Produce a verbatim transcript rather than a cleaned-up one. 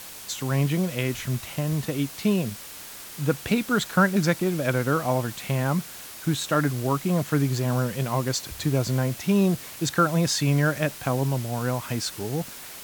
ranging in age from ten to eighteen. The paper's current executive editor, Oliver Tam, who started working for the Examiner in August two thousand nineteen, is currently a senior at Pella Memorial High School,